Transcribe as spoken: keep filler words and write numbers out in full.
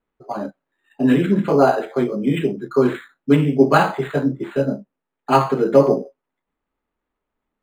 the client. And the reason for that is quite unusual, because when you go back to seventy-seven, after the double,